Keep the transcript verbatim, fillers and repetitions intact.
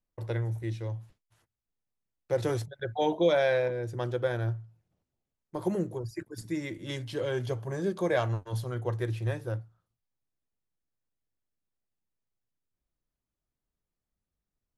portare in ufficio. Perciò si spende poco e si mangia bene. Ma comunque, sì, questi, il, gi- il giapponese e il coreano non sono il quartiere cinese?